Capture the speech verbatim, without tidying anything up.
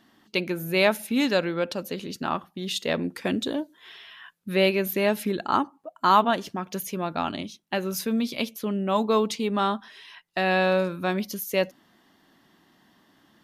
Ich denke sehr viel darüber tatsächlich nach, wie ich sterben könnte. Wäge sehr viel ab, aber ich mag das Thema gar nicht. Also es ist für mich echt so ein No-Go-Thema, äh, weil mich das sehr